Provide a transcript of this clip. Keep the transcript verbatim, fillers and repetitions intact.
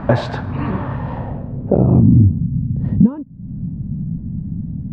Um, not